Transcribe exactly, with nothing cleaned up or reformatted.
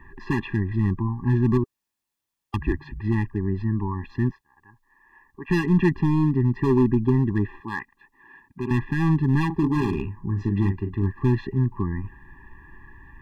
Such, for example, as the belief that objects exactly resemble our sense data, which are entertained until we begin to reflect, but are found to melt away when subjected to a close inquiry.